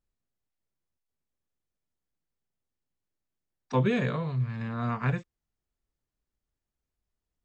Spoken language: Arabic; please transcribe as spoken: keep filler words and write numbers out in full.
طبيعي اه يعني أنا عارف.